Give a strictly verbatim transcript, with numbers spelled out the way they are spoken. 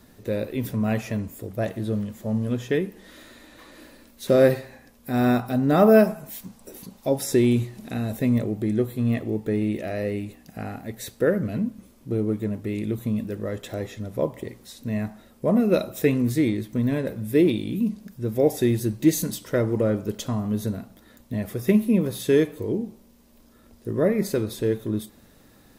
The information for that is on your formula sheet. So uh, another obviously uh, thing that we'll be looking at will be a uh, experiment where we're going to be looking at the rotation of objects. Now, one of the things is we know that V, the velocity, is the distance travelled over the time, isn't it? Now, if we're thinking of a circle, the radius of a circle is